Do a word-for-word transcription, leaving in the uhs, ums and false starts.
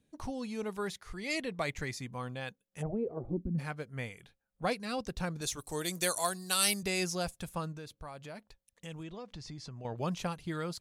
cool universe created by Tracy Barnett, and we are hoping to have it made. Right now, at the time of this recording, there are nine days left to fund this project, and we'd love to see some more one-shot heroes